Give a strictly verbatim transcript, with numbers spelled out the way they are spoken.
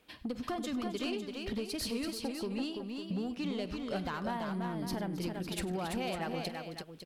근데 북한 주민들이 도대체 제육볶음이 뭐길래 남한 사람들이 그렇게 좋아해? 라고